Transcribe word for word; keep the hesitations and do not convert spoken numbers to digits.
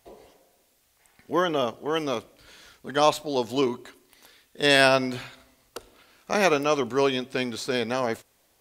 We're in the we're in the, the Gospel of Luke, and I had another brilliant thing to say, and now I